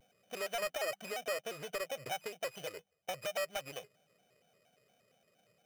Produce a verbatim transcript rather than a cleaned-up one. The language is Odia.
ହେଲେ ଜଣକ ତୁରନ୍ତ ଅଫିସ ଭିତରକୁ ଧାସି ପଶିଗଲେ। ଅର୍ଦ୍ଧବାଦ ଲାଗିଲେ।